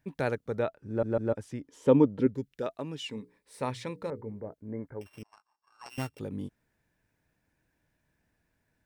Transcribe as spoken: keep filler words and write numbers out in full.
ꯇꯥꯔꯛꯄꯗ ꯂꯝꯗꯝ ꯑꯁꯤ ꯁꯃꯨꯗ꯭ꯔꯒꯨꯞꯇ ꯑꯃꯁꯨꯡ ꯁꯥꯁꯪꯀꯒꯨꯝꯕ ꯅꯤꯡꯊꯧꯁꯤꯡꯅ ꯉꯥꯛꯂꯝꯃꯤ꯫